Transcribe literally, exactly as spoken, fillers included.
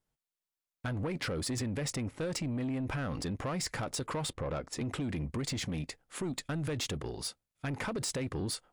And Waitrose is investing thirty million pounds in price cuts across products including British meat, fruit and vegetables, and cupboard staples,